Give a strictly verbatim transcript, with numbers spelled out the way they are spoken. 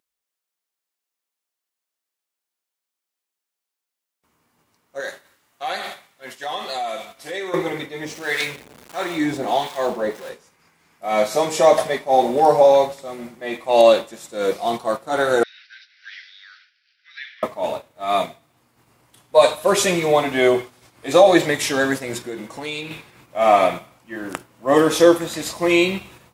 Okay, hi, my name's John. Uh, today we're going to be demonstrating how to use an on-car brake lathe. Uh, some shops may call it a Warhog, some may call it just an on-car cutter, whatever you want to call it. Um, but first thing you want to do is always make sure everything's good and clean. Um, your rotor surface is clean.